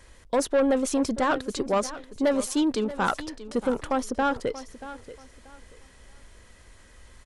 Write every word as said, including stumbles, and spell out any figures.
Osborne never seemed to doubt that it was, never seemed, in fact, to think twice about it.